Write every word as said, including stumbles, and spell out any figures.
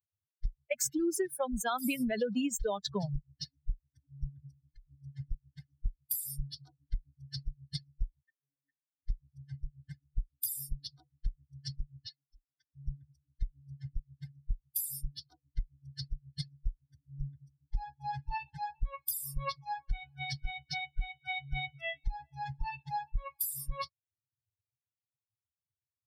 Exclusive from Zambian Melodies dot com.